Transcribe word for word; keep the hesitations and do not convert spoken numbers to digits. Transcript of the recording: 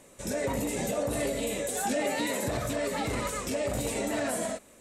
Play again, yo, play again, play again, let's play again, play again now.